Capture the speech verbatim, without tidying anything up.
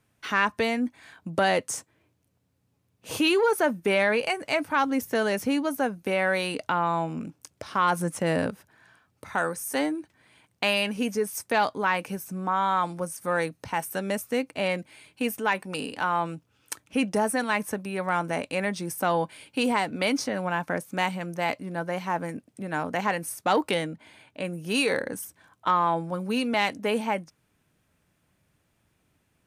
happen, but he was a very, and, and probably still is, he was a very um, positive person. And he just felt like his mom was very pessimistic, and he's like me. Um, he doesn't like to be around that energy. So he had mentioned when I first met him that, you know, they haven't, you know, they hadn't spoken in years. Um, when we met, they had